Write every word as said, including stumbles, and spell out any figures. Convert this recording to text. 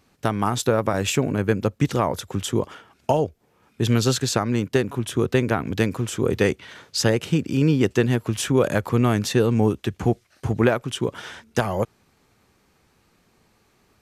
Der er meget større variation af, hvem der bidrager til kultur. Og hvis man så skal sammenligne den kultur dengang med den kultur i dag, så er jeg ikke helt enig i, at den her kultur er kun orienteret mod det po- populærkultur. Der er også